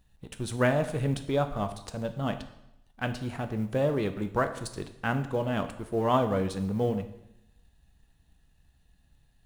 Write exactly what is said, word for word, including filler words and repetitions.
It was rare for him to be up after ten at night, and he had invariably breakfasted and gone out before I rose in the morning.